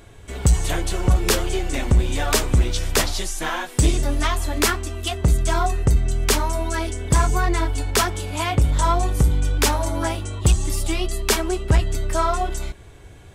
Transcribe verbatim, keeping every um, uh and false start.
Turn to a million, then we all rich. That's just how I feel. Be the last one out to get this dough. No way. Love one of your bucket-headed hoes. No way. Hit the streets, then we break the code.